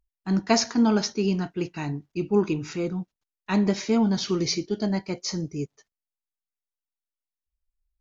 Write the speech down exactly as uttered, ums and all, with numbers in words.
En cas que no l'estiguin aplicant i vulguin fer-ho, han de fer una sol·licitud en aquest sentit.